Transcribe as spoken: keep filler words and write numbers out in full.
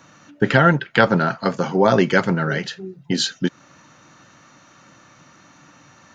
The current governor of the Hawalli Governorate is Lt.